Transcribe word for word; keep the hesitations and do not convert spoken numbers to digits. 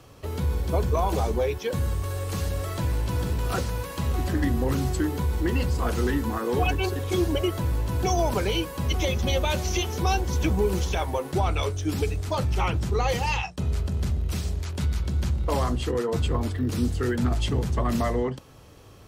Not long, I wager. Uh, between one and two minutes, I believe, my lord. One and two minutes? Normally, it takes me about six months to woo someone. One or two minutes. What chance will I have? Oh, I'm sure your charms can come through in that short time, my lord.